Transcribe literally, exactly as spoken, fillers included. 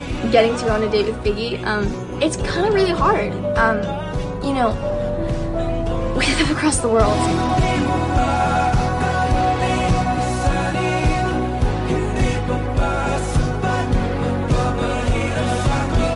Getting to go on a date with Biggie, um, it's kind of really hard. Um, you know, we live across the world.